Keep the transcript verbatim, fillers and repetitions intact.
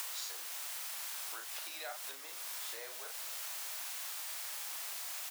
Listen. Repeat after me. Say it with me.